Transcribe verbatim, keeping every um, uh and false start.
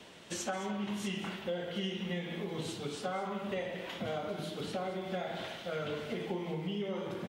stavnici, ki ne vzpostavite, vzpostavite ekonomijo